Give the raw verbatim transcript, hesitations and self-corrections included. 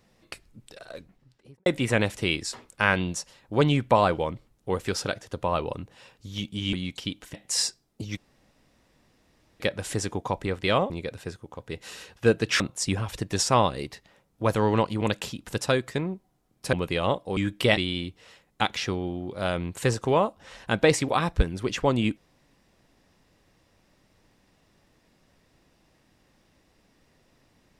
He's made these N F Ts, and when you buy one, or if you're selected to buy one, you you, you keep it. You get the physical copy of the art, and you get the physical copy. The the chance you have to decide whether or not you want to keep the token with the art, or you get the actual um, physical art. And basically, what happens? Which one you